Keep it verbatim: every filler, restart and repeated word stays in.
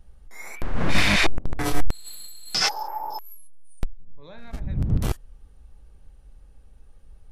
والله لعبة حلوة.